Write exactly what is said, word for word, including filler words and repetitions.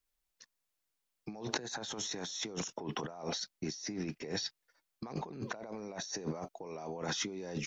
Moltes associacions culturals i cíviques van comptar amb la seva col·laboració i ajuda.